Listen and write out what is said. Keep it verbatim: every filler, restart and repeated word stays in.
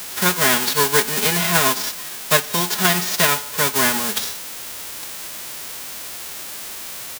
Programs were written in-house by full-time staff programmers.